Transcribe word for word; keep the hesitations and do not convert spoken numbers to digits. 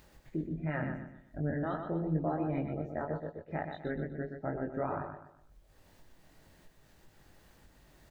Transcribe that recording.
feet and hands, and we are not holding the body angle established at the catch during the first part of the draw.